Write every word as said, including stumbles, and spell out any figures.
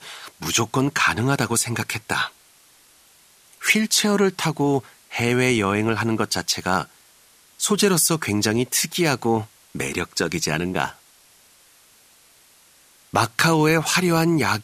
무조건 가능하다고 생각했다. 휠체어를 타고 해외여행을 하는 것 자체가 소재로서 굉장히 특이하고 매력적이지 않은가. 마카오의 화려한 야경,